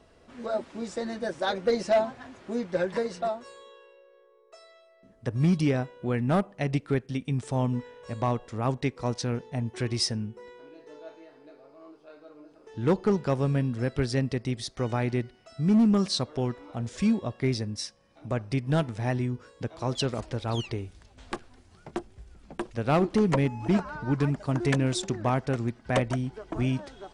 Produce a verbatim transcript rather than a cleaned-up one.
The media were not adequately informed about Raute culture and tradition. Local government representatives provided minimal support on few occasions, but did not value the culture of the Raute. The Raute made big wooden containers to barter with paddy, wheat,